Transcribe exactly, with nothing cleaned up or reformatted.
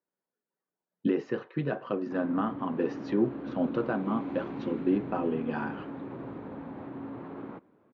Les circuits d'approvisionnement en bestiaux sont totalement perturbés par les guerres.